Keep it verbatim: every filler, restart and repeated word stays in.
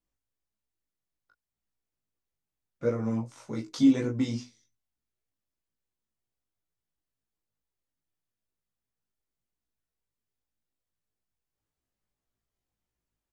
pero no, fue Killer Bee.